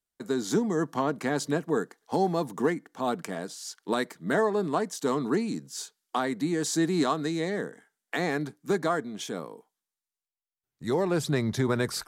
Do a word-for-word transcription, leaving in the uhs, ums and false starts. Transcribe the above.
The Zoomer Podcast Network, home of great podcasts like Marilyn Lightstone Reads, Idea City on the Air, and The Garden Show. You're listening to an exclusive